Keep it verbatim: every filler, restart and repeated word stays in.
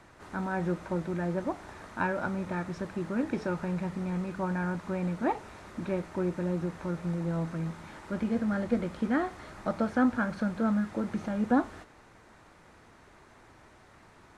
আমাৰ যোগফলটো ওলাই যাব আৰু আমি তাৰ পিছত কি কৰিম পিছৰ সংখ্যাখিনি আমি কৰ্নাৰত গৈ এনেকৈ ড্ৰেগ কৰি পেলাই যোগফলখিনি দিব পাৰিম গতিকে তোমালোকে দেখিলা অটোসাম ফাংচনটো আমি ক'ত বিচাৰি পাম